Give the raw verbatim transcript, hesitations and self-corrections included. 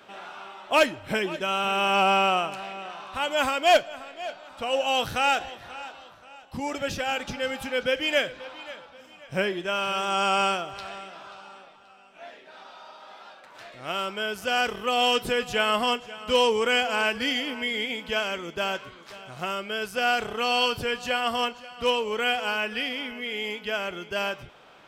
آی حیدر همه همه تا آخر کور به شهر کی نمیتونه ببینه. حیدر همه ذرات جهان دور علی میگردد، همه ذرات جهان دور علی میگردد.